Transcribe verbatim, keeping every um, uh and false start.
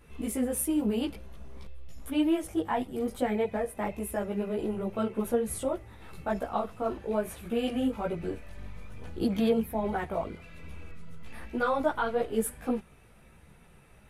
This is a seaweed. Previously I used China Touch that is available in local grocery store, but the outcome was really horrible. It didn't form at all. Now the agar is complete.